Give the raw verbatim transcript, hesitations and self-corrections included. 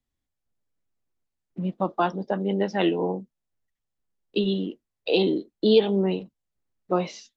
Mis papás no están bien de salud y el irme, pues